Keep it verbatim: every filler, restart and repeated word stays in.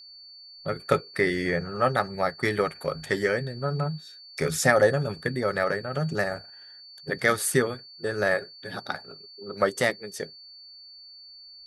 Nó cực kỳ, nó nằm ngoài quy luật của thế giới, nên nó nó kiểu sao đấy, nó là một cái điều nào đấy nó rất là là cao siêu ấy. Nên là mấy trang nên sự